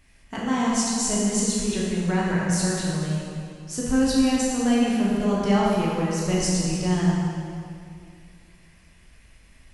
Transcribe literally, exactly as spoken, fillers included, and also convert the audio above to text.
At last, said Missus Peterkin rather uncertainly, suppose we ask the lady from Philadelphia what is best to be done.